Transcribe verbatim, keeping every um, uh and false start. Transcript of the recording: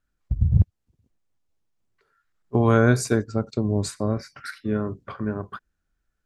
Ouais, c'est exactement ça. C'est tout ce qui est un premier